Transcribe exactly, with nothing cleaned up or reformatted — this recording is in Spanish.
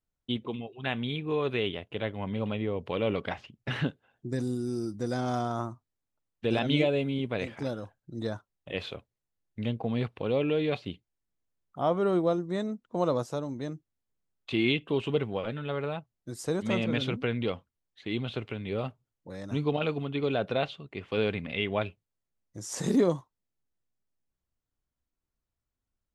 y como un amigo de ella, que era como amigo medio pololo casi, Del, de la, de de la la amiga amiga, de mi pareja, claro, ya. eso. Eran como medios pololo y yo así. Ah, pero igual bien, ¿cómo la pasaron bien? Sí, estuvo súper bueno, la verdad. ¿En serio estaba Me, me entretenido? sorprendió. Sí, me sorprendió. Lo Buena. único malo, como te digo, el atraso, que fue de hora y media igual. ¿En serio?